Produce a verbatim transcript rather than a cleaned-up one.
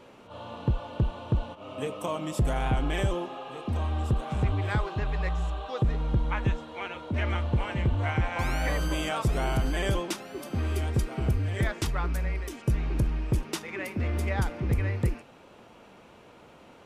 They call me Sky Mail. See, we now we're living exquisite. I just wanna get my money right. Me a Sky Mail. Yeah, Sky Man ain't it? Nigga ain't nigga. Yeah, nigga ain't nigga.